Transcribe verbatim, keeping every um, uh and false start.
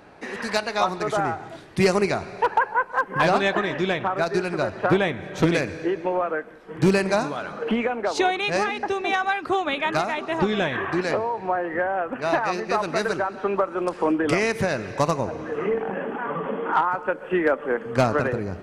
তুই গানটা গা থেকে শুনি, তুই এখনই গা, এখনই এখনই দুই লাইন গা, দুই লাইন গা, দুই লাইন দুই লাইন ঈদ মোবারক, দুই লাইন গা। কি গান গাবো? সৈনিক ভাই তুমি আমার ঘুম, এই গানটা গাইতে হবে। দুই লাইন দুই লাইন। ও মাই গড, আমি তো আপনাদের গান শুনবার জন্য ফোন দিলাম। কে ফেল কথা কও। আচ্ছা ঠিক আছে, গা তাড়াতাড়ি গা।